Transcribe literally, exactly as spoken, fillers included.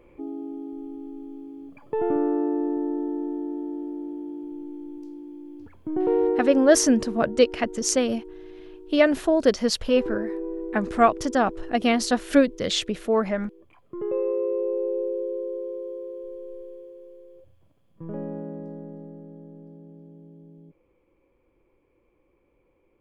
Having listened to what Dick had to say, he unfolded his paper and propped it up against a fruit dish before him.